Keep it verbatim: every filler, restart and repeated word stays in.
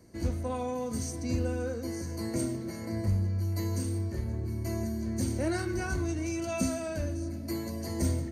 For the Steelers, and I'm done with healers.